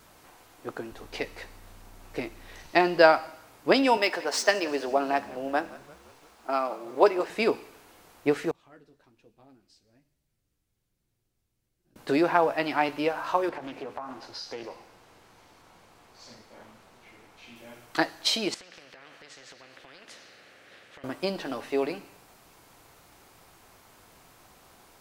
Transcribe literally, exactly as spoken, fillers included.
you're going to kick. Okay, and uh, when you make the standing with one leg movement, uh, what do you feel? You feel hard to control balance, right? Do you have any idea how you can make your balance stable? Sink down, chi down. Uh, chi is sinking down. This is one point from an internal feeling.